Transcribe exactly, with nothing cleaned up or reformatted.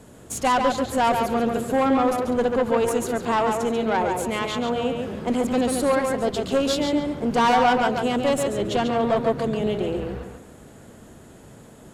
established itself as one of the foremost political voices for Palestinian rights nationally, and has been a source of education and dialogue on campus and the general local community.